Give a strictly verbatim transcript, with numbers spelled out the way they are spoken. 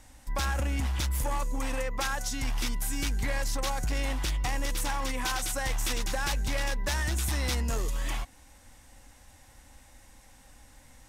Paris, fuck with a bachi, kitty girls rocking. Anytime we have sex, see that girl dancing.